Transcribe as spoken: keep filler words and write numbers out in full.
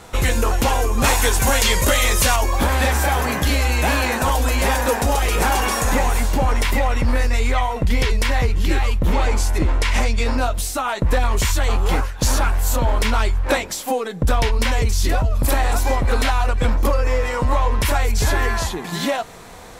In the boat, niggas bringing bands out. That's how we get it in, only at the White House. Party, party, party, man, they all getting naked, wasted, hanging upside down, shaking. Shots all night, thanks for the donation. Task walk a lot up and put it in rotation. Yep.